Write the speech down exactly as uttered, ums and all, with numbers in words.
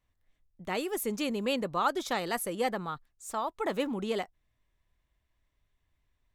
தயவு செஞ்சு இனிமே இந்த பாதுஷா எல்லாம் செய்யாதம்மா, சாப்பிடவே முடியல.